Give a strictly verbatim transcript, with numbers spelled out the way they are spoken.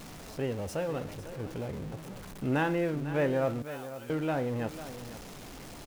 sprida sig ordentligt ut i lägenheten. När ni väljer att välja ur lägenhet